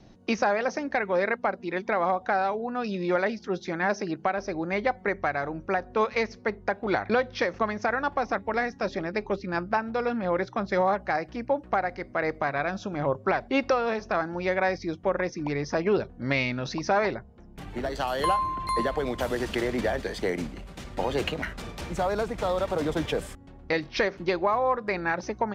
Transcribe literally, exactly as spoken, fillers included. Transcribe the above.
Isabela se encargó de repartir el trabajo a cada uno y dio las instrucciones a seguir para, según ella, preparar un plato espectacular. Los chefs comenzaron a pasar por las estaciones de cocina dando los mejores consejos a cada equipo para que prepararan su mejor plato, y todos estaban muy agradecidos por recibir esa ayuda, menos Isabela. Y la Isabela, ella pues muchas veces quiere brillar, entonces que brille. Ojo, se quema. Isabela es dictadora, pero yo soy chef. El chef llegó a ordenarse comer